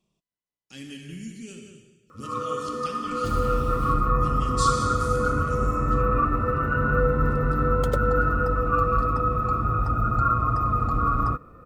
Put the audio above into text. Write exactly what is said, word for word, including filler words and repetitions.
Eine Lüge wird auch dann nicht wahr, wenn man sie